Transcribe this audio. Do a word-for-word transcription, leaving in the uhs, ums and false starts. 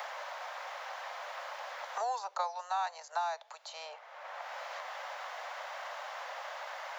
музыка луна не знает пути.